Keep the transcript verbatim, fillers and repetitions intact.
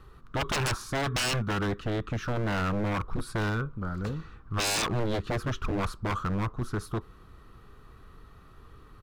دو تا هسته بند داره که یکیشون مارکوسه بله و اون یکی اسمش توماس باخه. مارکوس استو